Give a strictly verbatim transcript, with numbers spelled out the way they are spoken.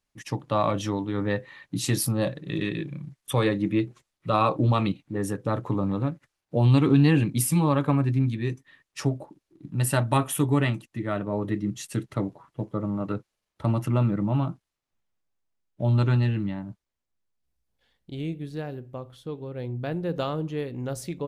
çok daha acı oluyor ve içerisine e, soya gibi daha umami lezzetler kullanıyorlar. Onları öneririm. İsim olarak ama dediğim gibi çok, mesela Bakso Goreng'ti galiba o dediğim çıtır tavuk toplarının adı. Tam hatırlamıyorum ama onları öneririm yani. İyi güzel. Bakso goreng. Ben de daha önce nasi